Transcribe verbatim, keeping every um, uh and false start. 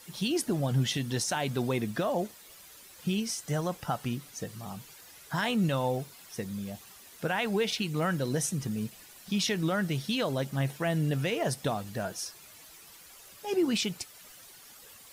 He's the one who should decide the way to go. He's still a puppy, said Mom. I know, said Mia, but I wish he'd learn to listen to me. He should learn to heel like my friend Nevaeh's dog does. Maybe we should... T-